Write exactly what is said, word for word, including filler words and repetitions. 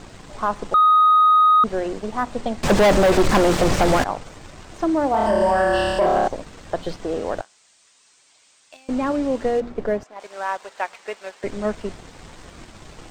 possible injury, we have to think the blood may be coming from somewhere else, somewhere along the large blood vessel, such as the aorta. And now we will go to the gross anatomy lab with Doctor Good Murphy.